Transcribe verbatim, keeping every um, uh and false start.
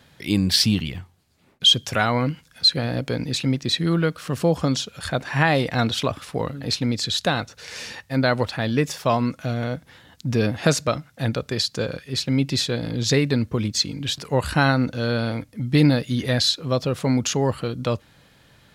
in Syrië. Ze trouwen, ze hebben een islamitisch huwelijk. Vervolgens gaat hij aan de slag voor de islamitische staat. En daar wordt hij lid van uh, de Hezbollah. En dat is de islamitische zedenpolitie. Dus het orgaan uh, binnen I S wat ervoor moet zorgen dat